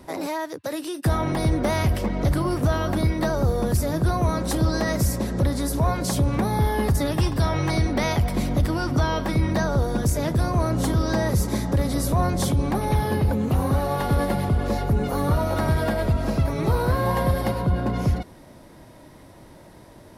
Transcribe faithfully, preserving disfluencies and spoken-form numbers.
I'd have it, but I keep coming back like a revolving door. Said I want you less, but I just want you more. Said I keep coming back like a revolving door. Said I want you less, but I just want you more.